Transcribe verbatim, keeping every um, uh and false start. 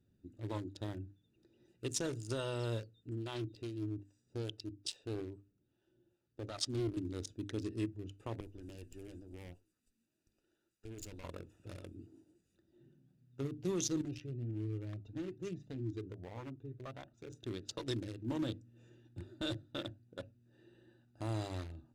a long time. It says uh, nineteen thirty-two, but that's meaningless because it, it was probably made during the war. There was a lot of, um, there, there was the machinery around to make these things in the war, and people had access to it, so they made money. ah.